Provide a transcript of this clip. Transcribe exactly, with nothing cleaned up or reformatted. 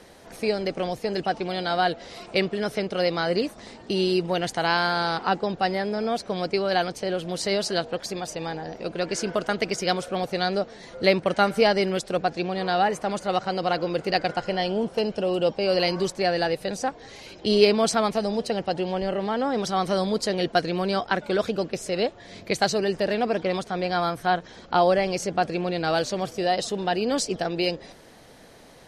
de promoción del patrimonio naval en pleno centro de Madrid y bueno, estará acompañándonos con motivo de la Noche de los Museos en las próximas semanas. Yo creo que es importante que sigamos promocionando la importancia de nuestro patrimonio naval. Estamos trabajando para convertir a Cartagena en un centro europeo de la industria de la defensa y hemos avanzado mucho en el patrimonio romano, hemos avanzado mucho en el patrimonio arqueológico que se ve, que está sobre el terreno, pero queremos también avanzar ahora en ese patrimonio naval. Somos ciudades submarinos y también